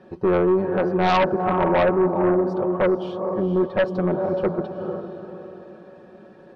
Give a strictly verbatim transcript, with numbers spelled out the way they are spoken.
The theory has now become a widely used approach in New Testament interpretation.